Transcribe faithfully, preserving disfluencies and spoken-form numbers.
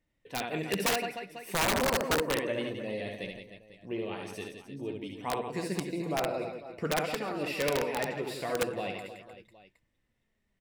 And it's like, like, like far more appropriate than even they, I think, realized it would be probably. Because if you think about it, like, production on the show had to have started, like,